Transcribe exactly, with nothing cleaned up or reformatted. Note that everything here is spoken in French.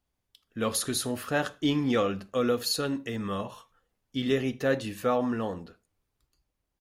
Lorsque son frère Ingiold Olofsson est mort, il hérita du Värmland.